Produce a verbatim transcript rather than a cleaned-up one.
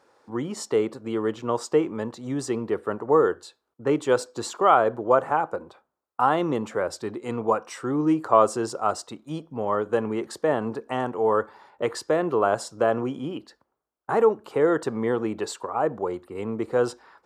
restate the original statement using different words. They just describe what happened. I'm interested in what truly causes us to eat more than we expend and or expend less than we eat. I don't care to merely describe weight gain because